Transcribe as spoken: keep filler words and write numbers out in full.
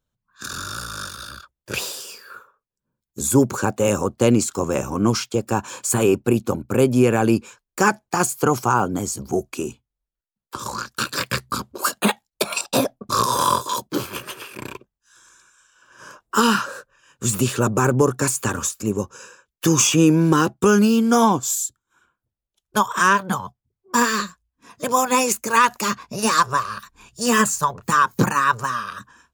Zub chatého teniskového nožteka sa jej pritom predierali katastrofálne zvuky. Ach, vzdychla Barborka starostlivo. Tuším, má plný nos. No áno, má, lebo ona je skrátka ľavá. Ja som tá pravá.